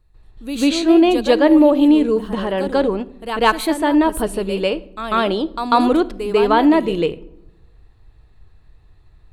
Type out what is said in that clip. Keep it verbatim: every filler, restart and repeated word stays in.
विष्णूने जगन्मोहिनी रूप धारण करून राक्षसांना फसविले आणि अमृत देवांना दिले.